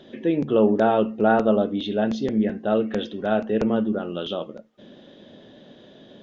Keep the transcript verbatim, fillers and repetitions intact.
El projecte inclourà el pla de la vigilància ambiental que es durà a terme durant les obres.